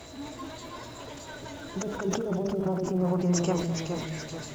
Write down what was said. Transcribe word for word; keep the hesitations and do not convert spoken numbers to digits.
до скольки работают магазины в обнинске